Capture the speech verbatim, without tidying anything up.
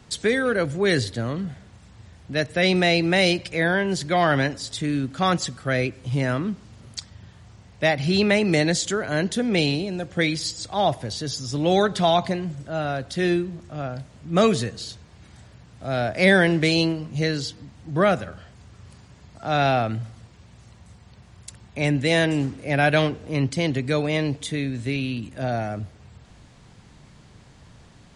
Spirit of wisdom, that they may make Aaron's garments to consecrate him, that he may minister unto me in the priest's office. This is the Lord talking uh, to uh, Moses, uh, Aaron being his brother. Um, and then, and I don't intend to go into the uh,